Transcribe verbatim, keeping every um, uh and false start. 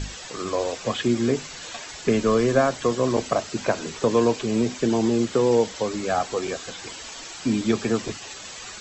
lo posible, pero era todo lo practicable, todo lo que en este momento podía, podía hacerse. Y yo creo que